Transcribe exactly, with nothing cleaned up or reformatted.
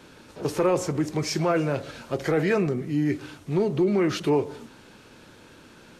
Постарался быть максимально откровенным и, ну, думаю, что